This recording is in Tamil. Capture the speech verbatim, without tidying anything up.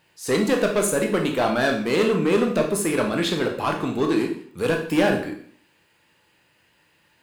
செஞ்ச தப்ப சரி பண்ணிக்காம மேலும் மேலும் தப்பு செய்யற மனுஷங்களை பார்க்கும்போது விரக்தியா இருக்கு.